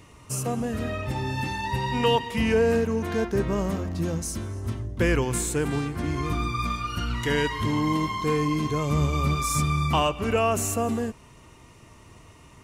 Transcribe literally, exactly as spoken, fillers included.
Bésame, no quiero que te vayas, pero sé muy bien que tú te irás. Abrázame.